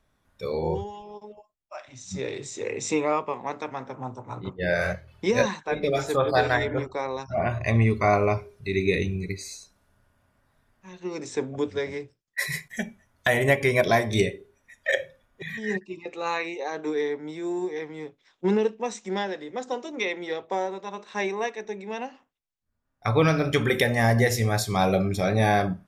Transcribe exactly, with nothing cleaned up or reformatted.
Tuh. Oh, I see, I see, I see. Nggak apa, mantap, mantap, mantap, mantap. Iya. Ya, Ya, tadi itulah disebut suasana itu. M U kalah. Ah, M U kalah di Liga Inggris. Aduh, disebut lagi. Akhirnya keinget lagi ya. Iya, inget lagi. Aduh, M U, M U. Menurut Mas gimana tadi? Mas nonton nggak M U? Apa nonton highlight atau gimana? Aku nonton cuplikannya aja sih Mas semalam, soalnya